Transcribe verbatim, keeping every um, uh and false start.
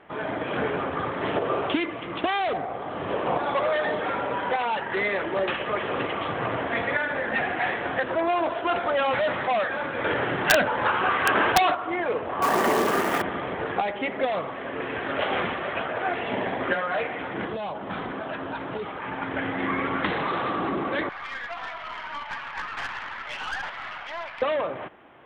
Keep ten! God damn, motherfucker. It's a little slippery on this part. Fuck you! Alright, keep going. You alright? No. Going.